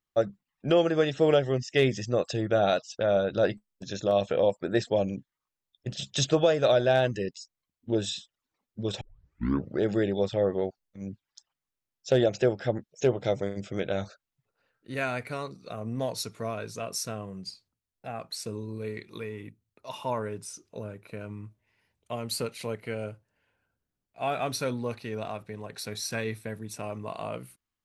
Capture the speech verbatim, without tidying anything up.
I normally when you fall over on skis, it's not too bad. Uh, like you just laugh it off. But this one, it's just the way that I landed was was it really was horrible. Um, so yeah, I'm still com still recovering from it now. Yeah, I can't. I'm not surprised. That sounds absolutely horrid. Like, um, I'm such like a. I, I'm so lucky that I've been like so safe every time that I've